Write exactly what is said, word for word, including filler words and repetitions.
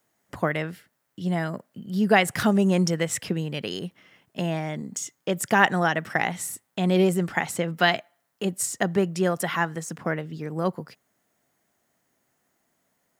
supportive, you know, you guys coming into this community, and it's gotten a lot of press and it is impressive, but it's a big deal to have the support of your local community.